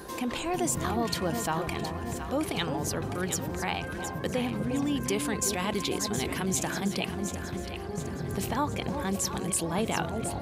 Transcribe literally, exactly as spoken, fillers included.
Compare this owl to a falcon. Both animals are birds of prey, but they have really different strategies when it comes to hunting. The falcon hunts when it's light out,